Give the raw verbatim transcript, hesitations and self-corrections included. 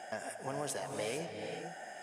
Uh, when was that? May?